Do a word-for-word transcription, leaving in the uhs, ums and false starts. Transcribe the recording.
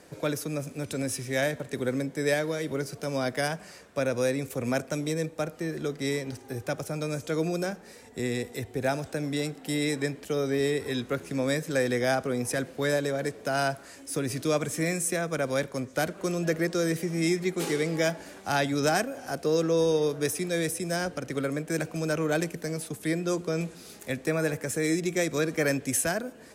cuáles son nuestras necesidades, particularmente de agua, y por eso estamos acá para poder informar también en parte de lo que nos está pasando en nuestra comuna. Eh, esperamos también que dentro del próximo mes la delegada provincial pueda elevar esta solicitud a presidencia para poder contar con un decreto de déficit hídrico que venga a ayudar a todos los vecinos y vecinas, particularmente de las comunas rurales que están sufriendo con el tema de la escasez hídrica, y poder garantizar